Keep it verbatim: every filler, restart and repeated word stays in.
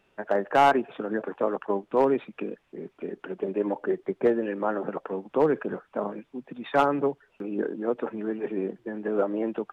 a calcar y que se lo había prestado a los productores y que este, pretendemos que, que queden en manos de los productores que los estaban utilizando y, y otros niveles de, de endeudamiento